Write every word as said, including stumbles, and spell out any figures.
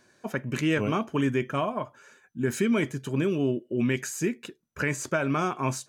Fait que brièvement, ouais. pour les décors, le film a été tourné au, au Mexique, principalement en,